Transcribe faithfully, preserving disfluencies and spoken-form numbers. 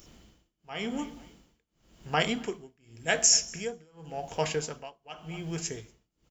My, would, my input would be, let's be a little more cautious about what we will say.